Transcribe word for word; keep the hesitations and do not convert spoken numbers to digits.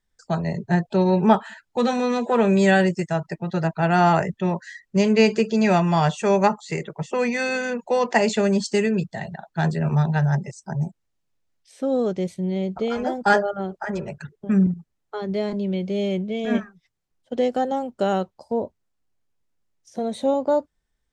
ですかね。えっと、まあ、子供の頃見られてたってことだから、えっと、年齢的にはまあ、小学生とか、そういう子を対象にしてるみたいな感じの漫画なんですかね。そうですね。で、漫画なんか、あ、アニメか。うん。あ、で、アニメで、で、うん。それがなんか、こ、その小学